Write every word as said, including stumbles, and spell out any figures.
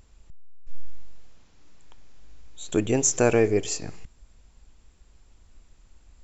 студент старая версия